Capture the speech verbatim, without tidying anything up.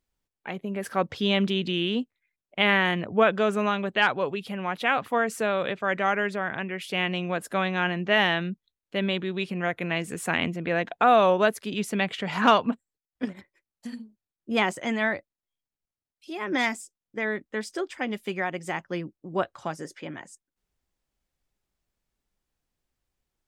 I think it's called P M D D. And what goes along with that, what we can watch out for. So if our daughters aren't understanding what's going on in them, then maybe we can recognize the signs and be like, oh, let's get you some extra help. Yes. And they're P M S, they're they're still trying to figure out exactly what causes P M S.